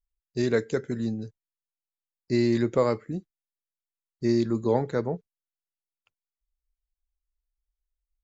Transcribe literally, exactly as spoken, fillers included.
Et la capeline? Et le parapluie? Et le grand caban?